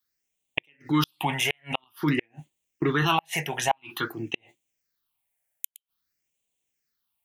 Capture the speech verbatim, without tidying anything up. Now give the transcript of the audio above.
Aquest gust pungent de la fulla prové de l'àcid oxàlic que conté.